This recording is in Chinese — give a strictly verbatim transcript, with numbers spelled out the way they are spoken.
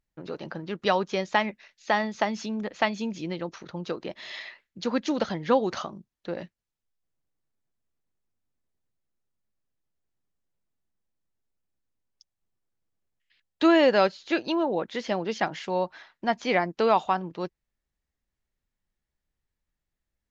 种酒店，可能就是标间三三三星的三星级那种普通酒店，你就会住得很肉疼。对，对的，就因为我之前我就想说，那既然都要花那么多